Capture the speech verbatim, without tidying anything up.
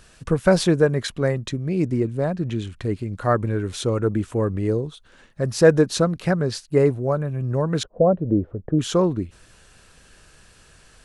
The professor then explained to me the advantages of taking carbonate of soda before meals and said that some chemists gave one an enormous quantity for two soldi.